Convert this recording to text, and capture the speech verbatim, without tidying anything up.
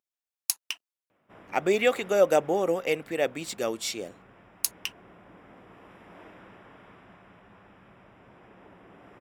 Abiriyo kigoyo gaboro en piero abich gauchiel.